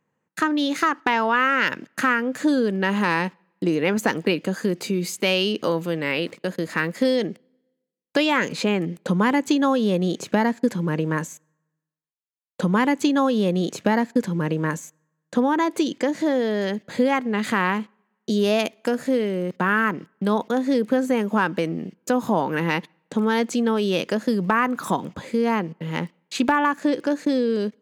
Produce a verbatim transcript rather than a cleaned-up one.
คำนี้ค่ะแปลว่าค้างคืนนะคะหรือในภาษาอังกฤษก็คือ to stay overnight ก็คือค้างคืนตัวอย่างเช่นโทมาราจิโนเยนิชิบาระคุโทมาริมัสโทมาราจิโนเยนิชิบาระคุโทมาริมัสโทโมดาจิก็คือเพื่อนนะคะเอะก็คือบ้านโนะก็คือเพื่อแสดงความเป็นเจ้าของนะคะโทโมดาจิโนเอะก็คือบ้านของเพื่อนนะคะชิบาระคุก็คือ